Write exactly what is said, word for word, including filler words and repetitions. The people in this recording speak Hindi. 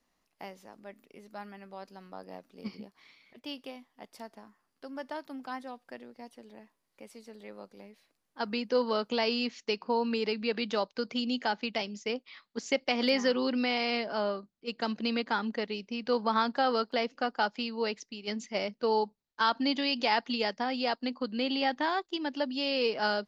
ऐसा। बट इस बार मैंने बहुत लंबा गैप ले लिया। ठीक है, अच्छा था। तुम बताओ, तुम कहाँ जॉब कर रहे हो, क्या चल रहा है, कैसी चल रही है वर्क लाइफ? अभी तो वर्क लाइफ देखो, मेरे भी अभी जॉब तो थी नहीं काफी टाइम से। उससे पहले हाँ। जरूर मैं अ, एक कंपनी में काम कर रही थी, तो वहां का वर्क लाइफ का काफी वो एक्सपीरियंस है। तो आपने जो ये गैप लिया था, ये आपने खुद ने लिया था कि मतलब ये